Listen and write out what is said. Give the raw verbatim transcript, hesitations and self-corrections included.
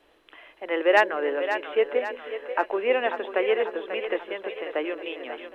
En el verano de dos mil siete acudieron a estos talleres dos mil trescientos treinta y uno niños,